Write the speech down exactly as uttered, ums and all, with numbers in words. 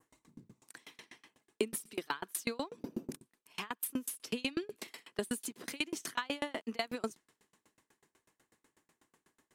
Inspiratio, Herzensthemen. Das ist die Predigtreihe, in der wir uns